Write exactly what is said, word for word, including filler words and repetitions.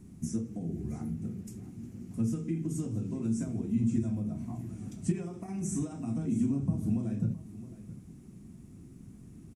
是偶然的，可是并不是很多人像我运气那么的好。所以当时啊拿到乙级文凭什么来的？